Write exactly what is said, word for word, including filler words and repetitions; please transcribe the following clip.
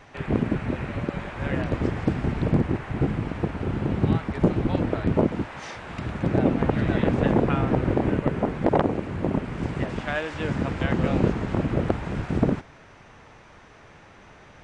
Try to do a couple. There it goes.